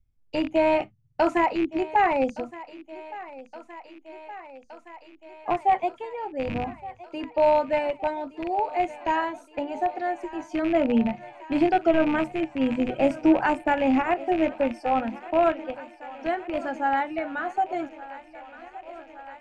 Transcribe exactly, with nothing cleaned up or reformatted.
Y que, o sea, implica eso. O sea, es que yo digo, tipo de cuando tú estás en esa transición de vida, yo siento que lo más difícil es tú hasta alejarte de personas, porque tú empiezas a darle más atención